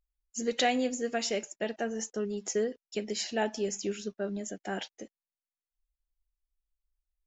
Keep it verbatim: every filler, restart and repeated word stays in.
"Zwyczajnie wzywa się eksperta ze stolicy, kiedy ślad jest już zupełnie zatarty."